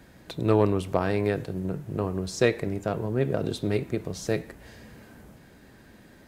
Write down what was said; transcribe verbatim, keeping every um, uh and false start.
No one was buying it and no one was sick, and he thought, well, maybe I'll just make people sick.